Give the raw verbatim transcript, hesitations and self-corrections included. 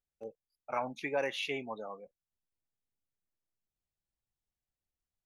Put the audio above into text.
Round ফিগারের সেই মজা হবে।